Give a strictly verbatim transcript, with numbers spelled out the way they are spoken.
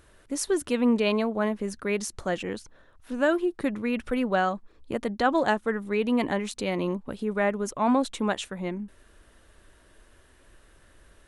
This was giving Daniel one of his greatest pleasures, for though he could read pretty well, yet the double effort of reading and understanding what he read was almost too much for him.